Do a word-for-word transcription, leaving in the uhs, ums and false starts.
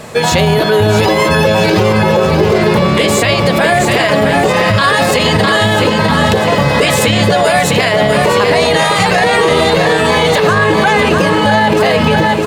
Shade of blue. This ain't the first time I've seen the blue. This is the worst kind of pain I ever knew. It's a heartbreak and love taking.